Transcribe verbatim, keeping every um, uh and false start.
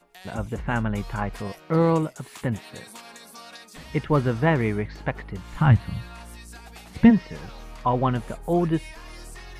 of the family title Earl of Spencer. It was a very respected title. Spencers are one of the oldest